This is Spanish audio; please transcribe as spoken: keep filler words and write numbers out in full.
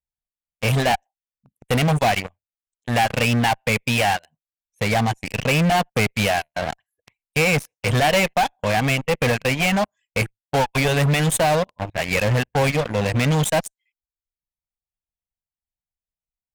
Es la, tenemos varios. La reina pepiada. Se llama así, reina pepiada. Es, es la arepa, obviamente, pero el relleno es pollo desmenuzado. O sea, hierves el pollo, lo desmenuzas.